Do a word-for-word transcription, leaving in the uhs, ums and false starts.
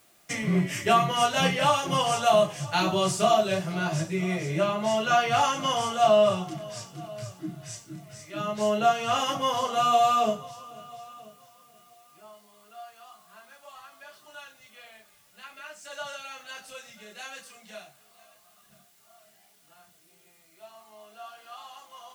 یا مولا یا مولا ابا صالح مهدی یا مولا یا مولا یا مولا یا مولا صدا دارم نه تو دیگه. دمتون گرم. یا مولا یا